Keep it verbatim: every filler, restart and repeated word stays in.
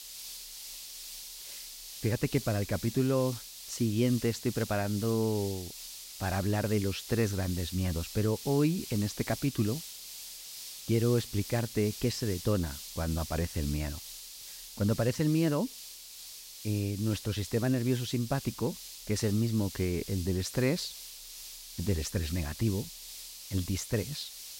Fíjate que para el capítulo siguiente estoy preparando para hablar de los tres grandes miedos, pero hoy, en este capítulo, quiero explicarte qué se detona cuando aparece el miedo. Cuando aparece el miedo, eh, nuestro sistema nervioso simpático, que es el mismo que el del estrés, del estrés negativo, el distrés,